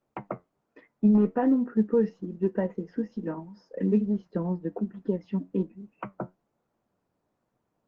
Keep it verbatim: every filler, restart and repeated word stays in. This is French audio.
Il n'est pas non plus possible de passer sous silence l'existence de complications aiguës.